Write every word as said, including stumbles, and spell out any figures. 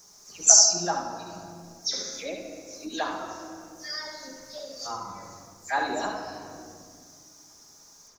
Kita silang ini. Oke, silang. Nah, kali ya.